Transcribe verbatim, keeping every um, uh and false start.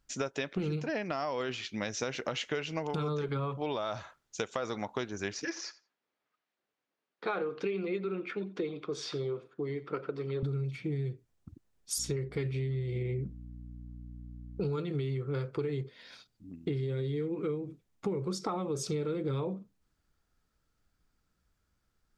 Se dá tempo Sim. de treinar hoje, mas acho, acho que hoje não vou ah, ter que pular. Você faz alguma coisa de exercício? Cara, eu treinei durante um tempo, assim. Eu fui pra academia durante cerca de um ano e meio, é, por aí. Hum. E aí eu, eu, pô, eu gostava, assim, era legal.